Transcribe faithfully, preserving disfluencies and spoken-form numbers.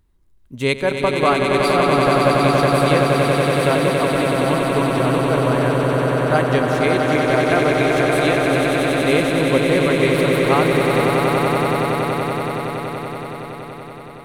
ਜੇਕਰ ਭਗਵਾਨ ਬਿਰਸਾ ਮੁੰਡਾ ਦੀ ਸ਼ਖਸੀਅਤ ਨੇ ਸਾਨੂੰ ਆਪਣੀ ਹੋਂਦ ਤੋਂ ਜਾਣੂ ਕਰਵਾਇਆ, ਤਾਂ ਜਮਸ਼ੇਦਜੀ ਟਾਟਾ ਵਰਗੀ ਸ਼ਖਸੀਅਤ ਨੇ ਦੇਸ਼ ਨੂੰ ਵੱਡੇ ਵੱਡੇ ਸੰਸਥਾਨ ਦਿੱਤੇ।